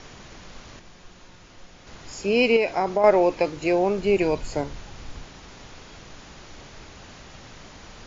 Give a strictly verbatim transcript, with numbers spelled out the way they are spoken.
Серия оборота, где он дерется.